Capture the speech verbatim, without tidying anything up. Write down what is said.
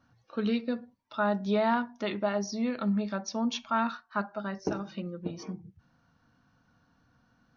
Kollege Pradier, der über Asyl und Migration sprach, hat bereits darauf hingewiesen.